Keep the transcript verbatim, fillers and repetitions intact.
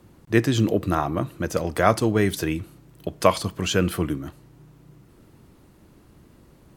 Dit is een opname met de Elgato Wave drie op tachtig procent volume.